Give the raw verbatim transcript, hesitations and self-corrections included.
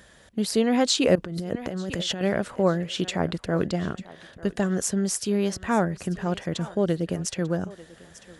No sooner had she opened it than with a shudder of horror she tried to throw it down, but found that some mysterious power compelled her to hold it against her will.